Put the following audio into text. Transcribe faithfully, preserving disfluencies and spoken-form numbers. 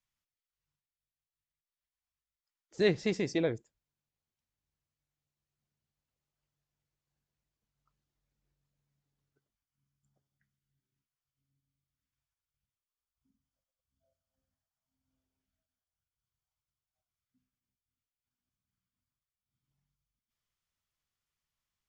Sí, sí, sí, sí la he visto.